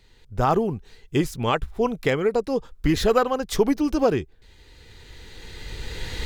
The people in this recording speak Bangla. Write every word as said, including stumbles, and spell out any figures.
দারুণ! এই স্মার্টফোন ক্যামেরাটা তো পেশাদার মানের ছবি তুলতে পারে।